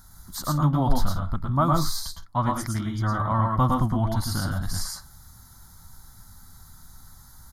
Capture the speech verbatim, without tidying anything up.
It's underwater, but most of its leaves are, are above the water surface.